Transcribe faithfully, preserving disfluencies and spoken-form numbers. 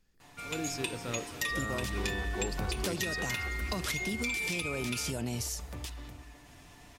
What is it about uh, your goals? Toyota, objetivo cero emisiones.